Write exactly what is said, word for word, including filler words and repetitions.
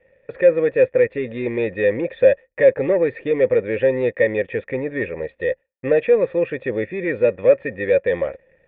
Рассказывать о стратегии медиамикса как новой схеме продвижения коммерческой недвижимости. Начало слушайте в эфире за двадцать девятое марта.